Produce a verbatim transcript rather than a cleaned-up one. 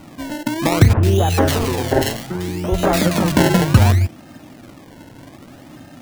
Bom dia, por favor,